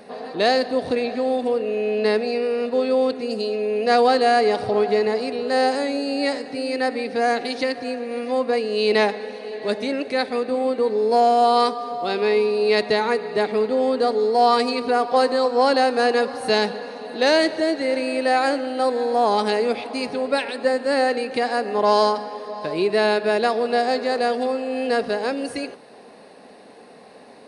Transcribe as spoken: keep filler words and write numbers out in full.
لا تخرجوهن من بيوتهن ولا يخرجن إلا أن يأتين بفاحشة مبينة وتلك حدود الله ومن يتعد حدود الله فقد ظلم نفسه لا تدري لعل الله يحدث بعد ذلك أمرا فإذا بلغن أجلهن فأمسك